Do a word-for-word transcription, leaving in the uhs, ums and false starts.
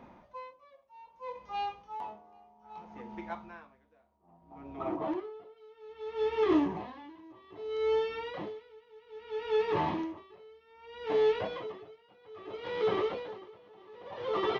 เสียงปิกอัพหน้ามันก็จะนวลๆ